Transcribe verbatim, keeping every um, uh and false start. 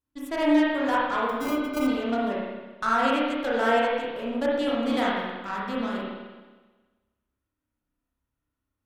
മത്സരങ്ങൾക്കുള്ള ഔദ്യോഗിക നിയമങ്ങൾ ആയിരത്തി തൊള്ളായിരത്തി എൺപത്തി ഒന്നിലാണ് ആദ്യമായി